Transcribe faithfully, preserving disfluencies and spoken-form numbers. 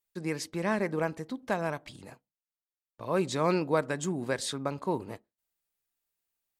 di respirare durante tutta la rapina. Poi John guarda giù verso il bancone.